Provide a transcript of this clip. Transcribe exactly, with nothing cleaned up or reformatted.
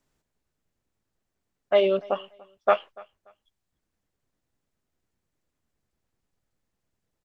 ايوه صح. صح.